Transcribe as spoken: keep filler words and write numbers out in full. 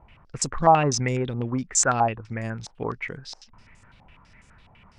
a surprise made on the weak side of man's fortress.